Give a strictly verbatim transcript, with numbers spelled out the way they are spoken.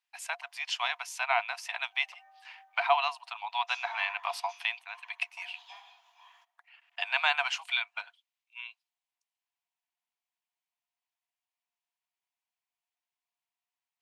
حسيتها بتزيد شوية، بس أنا عن نفسي أنا في بيتي باحاول أضبط الموضوع ده إن إحنا نبقى صنفين ثلاثة بالكتير، إنما أنا باشوف ل ب إمم.